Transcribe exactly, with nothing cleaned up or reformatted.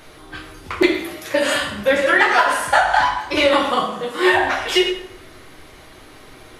There's three of us. You know.